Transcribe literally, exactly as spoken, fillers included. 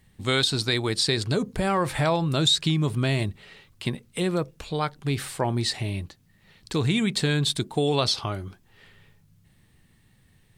verses there where it says, no power of hell, no scheme of man can ever pluck me from his hand till he returns to call us home.